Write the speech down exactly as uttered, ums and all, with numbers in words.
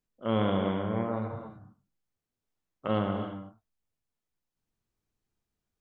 อ๋ออ่า